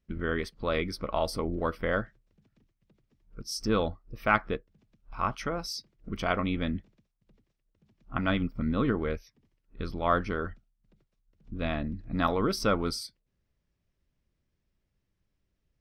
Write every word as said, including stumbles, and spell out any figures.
various plagues, but also warfare. But still, the fact that Patras, which I don't even, I'm not even familiar with, is larger than, and now Larissa was,